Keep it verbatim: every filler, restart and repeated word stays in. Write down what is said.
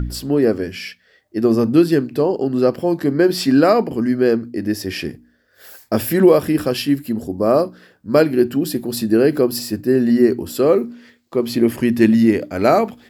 Tzmo Yavesh. Et dans un deuxième temps, on nous apprend que même si l'arbre lui-même est desséché, Afilu achi chashiv kimchubar, malgré tout, c'est considéré comme si c'était lié au sol, comme si le fruit était lié à l'arbre,